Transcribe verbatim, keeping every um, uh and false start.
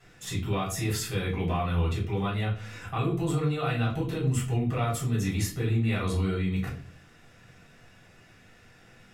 situácie v sfére globálneho oteplovania, ale upozornil aj na potrebnú spoluprácu medzi vyspelými a rozvojovými krajinami.